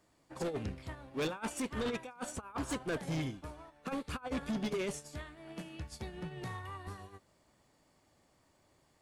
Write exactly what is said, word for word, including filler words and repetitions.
คมเวลา สิบนาฬิกาสามสิบนาทีทางไทย พี บี เอส